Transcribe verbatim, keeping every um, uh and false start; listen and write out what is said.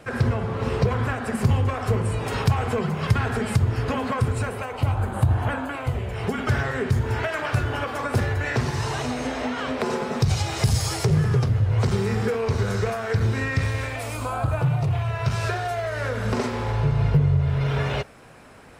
One tactics, more backwards. Automatics, come across the chest like captains. And me, we marry. Anyone that motherfuckers hate me. Please don't guide me, my God.